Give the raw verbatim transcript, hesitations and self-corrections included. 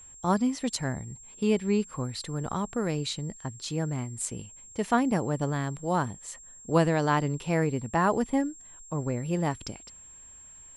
On his return, he had recourse to an operation of geomancy to find out where the lamp was, whether Aladdin carried it about with him, or where he left it.